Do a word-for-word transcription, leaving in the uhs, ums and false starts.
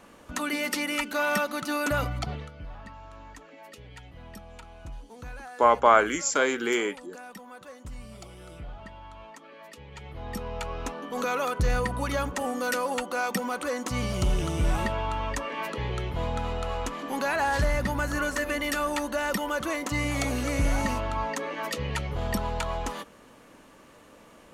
Papalisa iledia. Ungalote ukulia mpunga no uka kuma twenty. Ungalale kuma zero seven no uka kuma twenty.